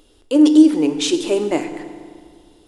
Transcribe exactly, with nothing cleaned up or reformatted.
In the evening she came back.